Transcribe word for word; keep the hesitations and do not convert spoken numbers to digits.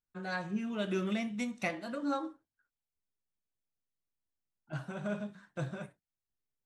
Là hill là đường lên trên cạnh đó đúng không?